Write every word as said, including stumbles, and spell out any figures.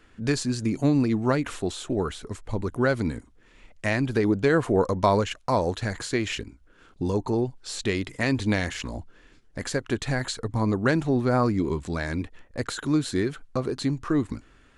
This is the only rightful source of public revenue, and they would therefore abolish all taxation, local, state, and national, except a tax upon the rental value of land exclusive of its improvement.